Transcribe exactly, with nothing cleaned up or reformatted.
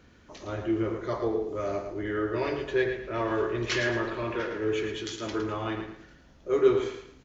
I do have a couple. Uh, we are going to take our in-camera contract negotiations number nine out of